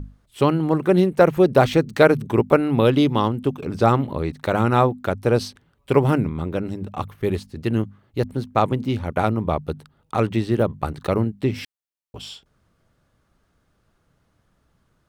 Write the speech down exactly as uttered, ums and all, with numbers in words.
ژۄن مُلکَن ہٕنٛدِ طرفہٕ دہشت گرد گروپَن مٲلی معاونتُک الزام عائد کران آو قطرَس ترٛوہنَ منگن ہُنٛد اکھ فہرست دِنہٕ، یَتھ منٛز پابندی ہٹاونہٕ باپتھ الجزیرہ بنٛد کرُن تہِ شٲمِل اوس۔